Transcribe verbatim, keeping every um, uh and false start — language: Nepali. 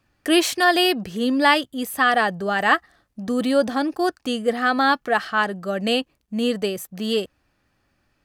कृष्णले भीमलाई इसाराद्वारा दुर्योधनको तिघ्रामा प्रहार गर्ने निर्देश दिए।